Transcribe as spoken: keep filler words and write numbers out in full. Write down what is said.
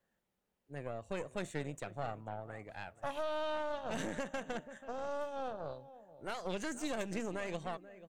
那个会会学你讲话的猫那个 app。哦哦。然后我就记得很清楚那一个画，那个